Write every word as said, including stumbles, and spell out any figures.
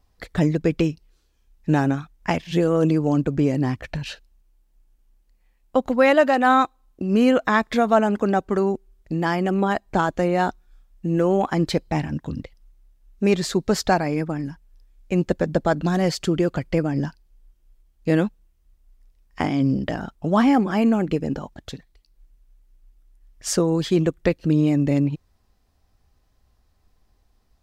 కళ్ళు పెట్టి, నానా I really want to be an actor. ఒకవేళ గన మీరు యాక్టర్ అవ్వాలనుకున్నప్పుడు నాయనమ్మ తాతయ్య నో అని చెప్పారనుకోండి, మీరు సూపర్ స్టార్ అయ్యేవాళ్ళ, ఇంత పెద్ద Padmalaya studio కట్టేవాళ్ళ, you know. And why am I not given the opportunity? So he looked at me and then he